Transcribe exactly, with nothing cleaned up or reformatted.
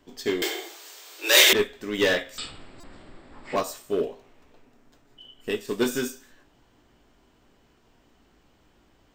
to negative three x plus four. Okay, so this is